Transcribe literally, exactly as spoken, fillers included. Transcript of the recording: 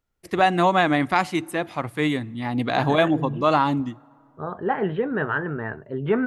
عرفت بقى ان هو ما ما ينفعش يتساب حرفيا، يعني بقى لا هواية لا الج- مفضلة عندي. اه لا الجيم يا معلم، الجيم